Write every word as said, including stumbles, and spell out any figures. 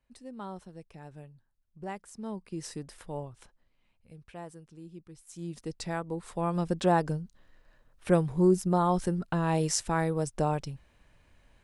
Into the mouth of the cavern black smoke issued forth, and presently he perceived the terrible form of a dragon, from whose mouth and eyes fire was darting.